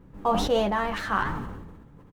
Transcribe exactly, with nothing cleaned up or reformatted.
โอเคได้ค่ะ